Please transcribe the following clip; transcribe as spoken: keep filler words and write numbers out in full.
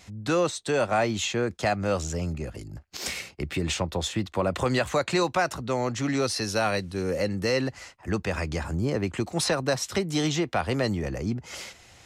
d'Österreichische Kammersängerin. Et puis elle chante ensuite pour la première fois Cléopâtre dans Giulio César et de Handel à l'Opéra Garnier avec le concert d'Astrid dirigé par Emmanuel Haïm.